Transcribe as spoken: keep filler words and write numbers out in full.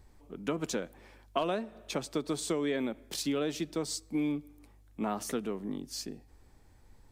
Dobře, ale často to jsou jen příležitostní následovníci.